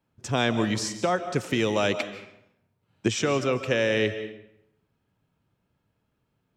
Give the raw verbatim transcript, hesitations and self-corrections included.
time where you start to feel like the show's okay,